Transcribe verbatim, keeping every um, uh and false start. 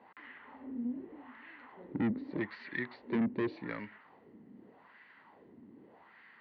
икс икс икс Тентасьон.